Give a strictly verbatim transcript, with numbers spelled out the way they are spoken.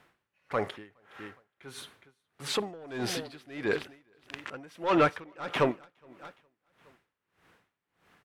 Thank you. Because there's some mornings you just need it. And this morning I couldn't, I can't,